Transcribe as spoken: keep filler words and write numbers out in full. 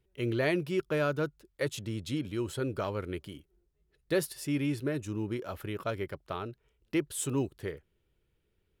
England کی قیادت H D G Leveson Gower نے کی۔ ٹیسٹ سیریز میں جنوبی افریقہ کے کپتان ٹِپ سنوک تھے۔